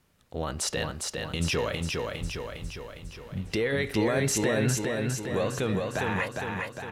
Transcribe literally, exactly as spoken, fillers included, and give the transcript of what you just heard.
Lunston. Lunston. Enjoy, enjoy, enjoy, enjoy, enjoy. Derek Lunston, welcome, welcome back. back, back.